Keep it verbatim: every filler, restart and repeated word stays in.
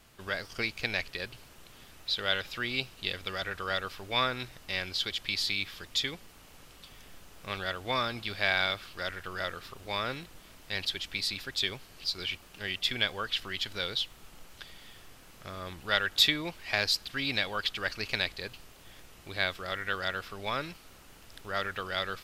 directly connected. So router three, you have the router to router for one, and the switch P C for two. On router one, you have router to router for one, and switch P C for two. So those are your two networks for each of those. Um, router two has three networks directly connected. We have router to router for one, router to router